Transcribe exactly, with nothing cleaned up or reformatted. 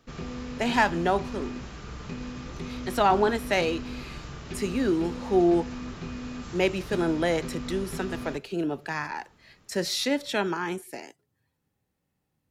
They have no clue. And so I want to say to you who may be feeling led to do something for the kingdom of God, to shift your mindset.